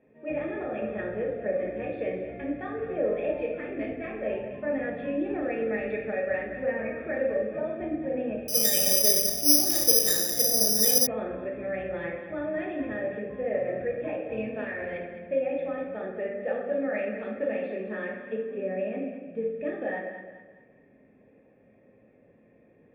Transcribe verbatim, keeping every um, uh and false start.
With animal-encounters, presentations and fun-filled edutainment daily, from our Junior Marine Ranger program to our incredible dolphin swimming experiences, you will have the chance to form real bonds with marine life while learning how to conserve and protect the environment. B H Y sponsors Dolphin Marine Conservation Park. Experience, discover,